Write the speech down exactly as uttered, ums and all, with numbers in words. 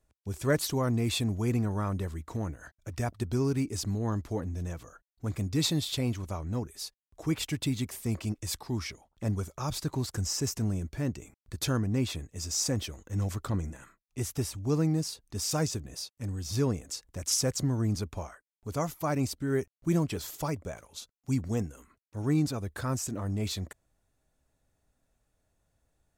With threats to our nation waiting around every corner, adaptability is more important than ever. When conditions change without notice, quick strategic thinking is crucial. And with obstacles consistently impending, determination is essential in overcoming them. It's this willingness, decisiveness, and resilience that sets Marines apart. With our fighting spirit, we don't just fight battles, we win them. Marines are the constant our nation...